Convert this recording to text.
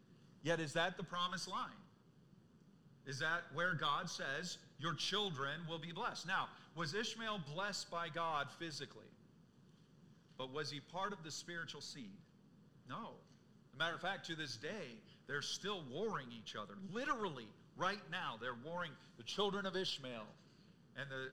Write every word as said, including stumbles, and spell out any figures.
Yet is that the promised line? Is that where God says your children will be blessed? Now, was Ishmael blessed by God physically? But was he part of the spiritual seed? No. As a matter of fact, to this day, they're still warring each other. Literally, right now, they're warring the children of Ishmael and the